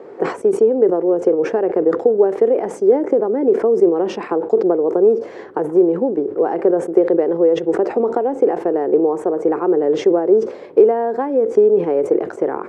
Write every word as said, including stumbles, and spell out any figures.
تحسيسهم بضرورة المشاركة بقوة في الرئاسيات لضمان فوز مرشح القطب الوطني عزيمي هوبي. وأكد صديقي بأنه يجب فتح مقرات الأفلا لمواصلة العمل الجواري إلى غاية نهاية الاقتراع.